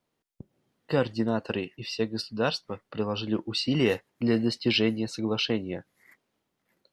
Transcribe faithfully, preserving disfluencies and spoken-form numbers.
Координаторы и все государства приложили усилия для достижения соглашения.